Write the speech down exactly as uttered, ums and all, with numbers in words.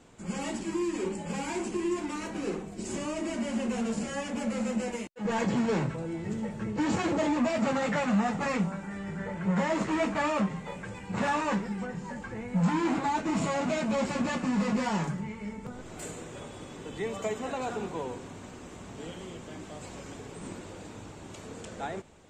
गाज के लिए गाज के लिए मात्र सौ का दो सौ डाले सौ का दो सौ डाले गाज के लिए टी शर्ट खरीदा जमैकन हाफे गर्ल्स के लिए टॉप फ्रॉक जीन्स मात्र सौ रुपया दो सौ रुपया तीन सौ रुपया। तो जीन्स कैसा लगा तुमको? टाइम